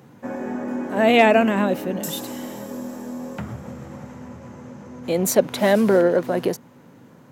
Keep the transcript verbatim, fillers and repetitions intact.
I, I don't know how I finished. In September of, I guess,